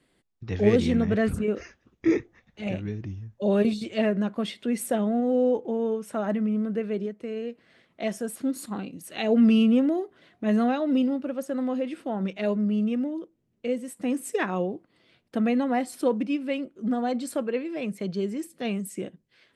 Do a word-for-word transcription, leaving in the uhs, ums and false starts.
Hoje Deveria, no né? Brasil, é, Deveria. hoje é, na Constituição o, o salário mínimo deveria ter essas funções. É o mínimo, mas não é o mínimo para você não morrer de fome, é o mínimo existencial. Também não é sobreviven... não é de sobrevivência, é de existência.